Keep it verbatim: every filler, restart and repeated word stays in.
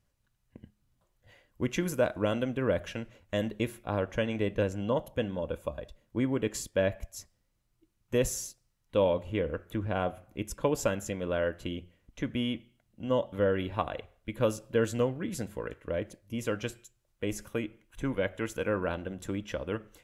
We choose that random direction, and if our training data has not been modified, we would expect this dog here to have its cosine similarity to be not very high, because there's no reason for it, right? These are just basically two vectors that are random to each other,